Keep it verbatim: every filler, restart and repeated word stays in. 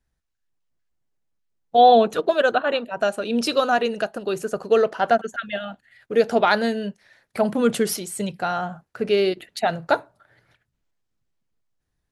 어, 조금이라도 할인 받아서 임직원 할인 같은 거 있어서 그걸로 받아서 사면 우리가 더 많은 경품을 줄 수 있으니까 그게 좋지 않을까?